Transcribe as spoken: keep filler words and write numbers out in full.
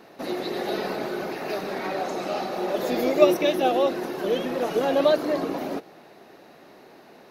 Si vous voulez, on se casse, là, on est là,